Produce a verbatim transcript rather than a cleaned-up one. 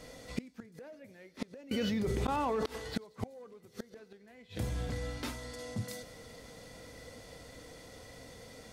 He predesignates you, then He gives you the power to accord with the predesignation.